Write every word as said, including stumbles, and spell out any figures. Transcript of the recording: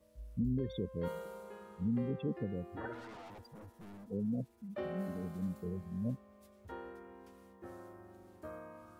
yirmi beş yapalım. yirmi beşe kadar olmaz. Bunu koyalım.